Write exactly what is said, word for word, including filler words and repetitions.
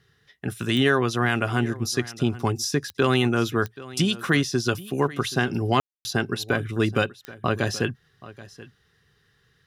and for the year was around one hundred sixteen point six billion dollars. Those were decreases of four percent and one percent respectively, but like I said,